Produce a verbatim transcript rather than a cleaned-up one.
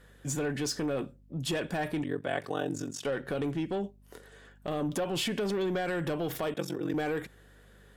is that are just going to jetpack into your backlines and start cutting people. Um, double shoot doesn't really matter. Double fight doesn't really matter.